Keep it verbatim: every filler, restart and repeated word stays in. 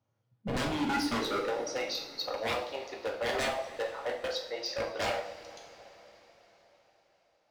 Many research organizations are working to develop the hyperspatial drive.